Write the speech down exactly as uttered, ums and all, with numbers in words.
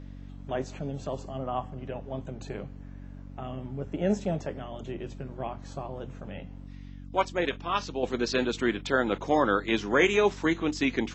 Lights turn themselves on and off when you don't want them to. Um, with the Insteon technology, it's been rock solid for me. What's made it possible for this industry to turn the corner is radio frequency control.